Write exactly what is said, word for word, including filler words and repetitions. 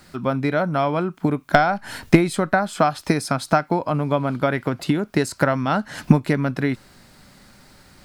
बन्दी र नवलपुरका तेइसवटा स्वास्थ्य संस्थाको अनुगमन गरेको थियो। त्यस क्रममा मुख्यमन्त्री